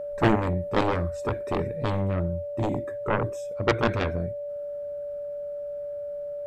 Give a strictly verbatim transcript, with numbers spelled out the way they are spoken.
Twymyn, Dolion, Steptir, Einion, Dug, Goets, Aberdaugleddau.